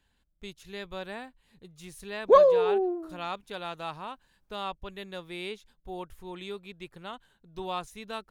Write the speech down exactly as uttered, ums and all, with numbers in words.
पिछले ब'रै जिसलै बजार खराब चला दा हा तां अपने नवेश पोर्टफोलियो गी दिक्खना दुआसी दा कम्म हा।